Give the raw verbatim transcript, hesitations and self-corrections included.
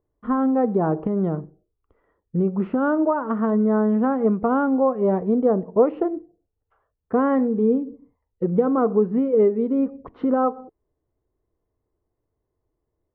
Ihanga rya Kenya nigushangwa aha nyanja mpango eya Indian Ocean kandi ebyamaguzi ebirikukira